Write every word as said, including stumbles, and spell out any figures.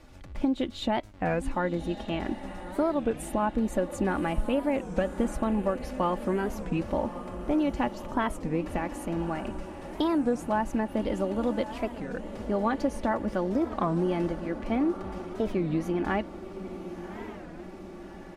Pinch it shut as hard as you can. It's a little bit sloppy, so it's not my favorite, but this one works well for most people. Then you attach the clasp the exact same way. And this last method is a little bit trickier. You'll want to start with a loop on the end of your pin. If you're using an eye